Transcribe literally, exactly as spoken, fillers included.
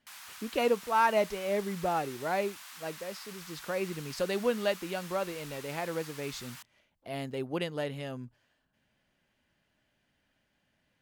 You can't apply that to everybody, right? Like, that shit is just crazy to me. So they wouldn't let the young brother in there. They had a reservation, and they wouldn't let him